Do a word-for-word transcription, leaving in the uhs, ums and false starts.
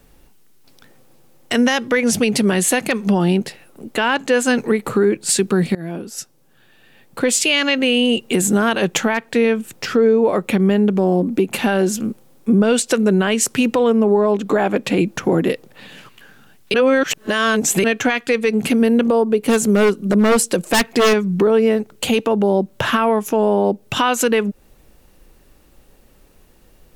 And that brings me to my second point. God doesn't recruit superheroes. Christianity is not attractive, true, or commendable because most of the nice people in the world gravitate toward it. It's not attractive and commendable because mo- the most effective, brilliant, capable, powerful, positive